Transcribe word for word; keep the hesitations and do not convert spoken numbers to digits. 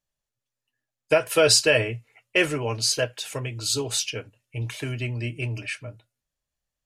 That first day, everyone slept from exhaustion, including the Englishman.